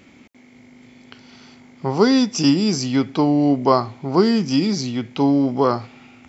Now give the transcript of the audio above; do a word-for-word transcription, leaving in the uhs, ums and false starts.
выйти из ютуба выйди из ютуба